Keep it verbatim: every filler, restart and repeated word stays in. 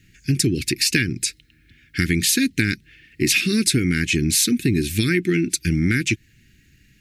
and to what extent. Having said that, it's hard to imagine something as vibrant and magical